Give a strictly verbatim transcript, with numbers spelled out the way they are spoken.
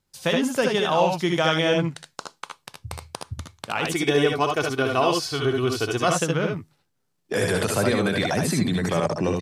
Fensterchen aufgegangen. Der Einzige, der hier im Podcast mit Applaus begrüßt hat, Sebastian Böhm. Ja, das seid ihr aber nicht die Einzigen, die mir gerade applaudieren.